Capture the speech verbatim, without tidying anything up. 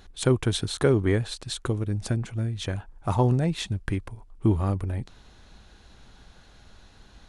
Sotos of Scovius discovered in Central Asia a whole nation of people who hibernate.